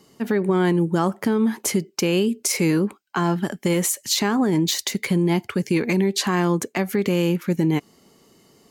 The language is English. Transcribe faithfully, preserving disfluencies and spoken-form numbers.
Everyone, welcome to day two of this challenge to connect with your inner child every day for the next